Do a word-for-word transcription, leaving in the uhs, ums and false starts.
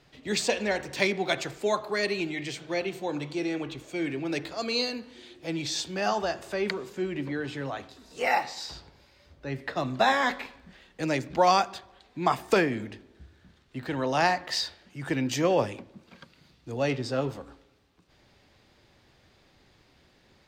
You're sitting there at the table, got your fork ready, and you're just ready for them to get in with your food. And when they come in and you smell that favorite food of yours, you're like, yes, they've come back and they've brought my food. You can relax. You can enjoy. The wait is over.